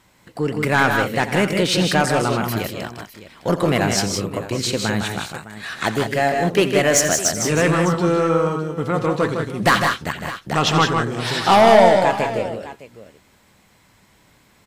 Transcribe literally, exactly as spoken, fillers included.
grave, dar cred că și în cazul ăla m-ar fi iertat. Oricum eram singurul copil și bani și fata. Adică un pic de răsfăț. Erai mai mult preferată la taică? Da, da, da. Da, și mai mult. Oh, categoric.